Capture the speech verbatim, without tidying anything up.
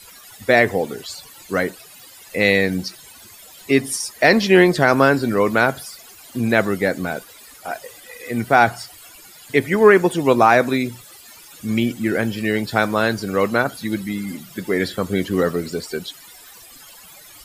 bag holders, right? And its engineering timelines and roadmaps never get met. Uh, in fact, if you were able to reliably meet your engineering timelines and roadmaps, you would be the greatest company to have ever existed.